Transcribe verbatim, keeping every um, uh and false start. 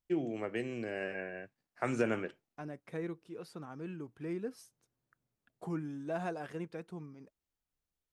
وما بين آه، حمزة نمرة. انا كايروكي اصلا عامل له بلاي ليست كلها الاغاني بتاعتهم من